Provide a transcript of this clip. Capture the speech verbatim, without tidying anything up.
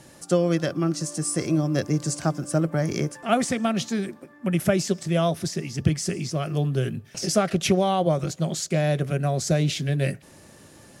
story that Manchester's sitting on that they just haven't celebrated. I always think Manchester, when you face up to the alpha cities, the big cities like London, it's like a chihuahua that's not scared of an Alsatian, isn't it?